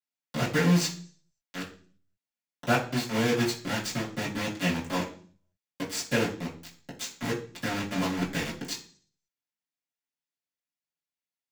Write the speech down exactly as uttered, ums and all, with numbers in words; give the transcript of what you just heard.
That is where this National Bakery came from. Its eloquent, its split turn among the bakers.